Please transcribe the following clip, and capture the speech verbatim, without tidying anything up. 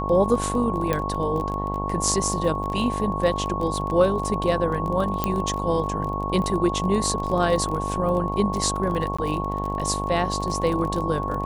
All the food, we are told, consisted of beef and vegetables boiled together in one huge cauldron, into which new supplies were thrown indiscriminately as fast as they were delivered.